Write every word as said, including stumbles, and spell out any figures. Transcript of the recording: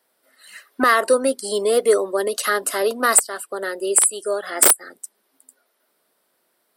مردم گینه به عنوان کمترین مصرف کننده سیگار هستند.